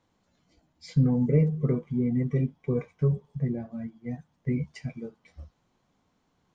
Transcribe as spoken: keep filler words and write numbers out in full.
Su nombre proviene del puerto de la bahía de Charlotte.